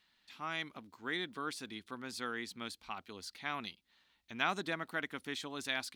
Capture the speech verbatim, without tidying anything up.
time of great adversity for Missouri's most populous county. And now the Democratic official is asking